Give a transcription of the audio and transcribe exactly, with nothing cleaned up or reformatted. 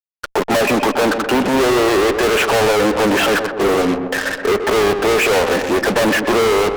Mais importante que tudo é, é ter a escola em condições para, para, para os jovens, e acabamos por,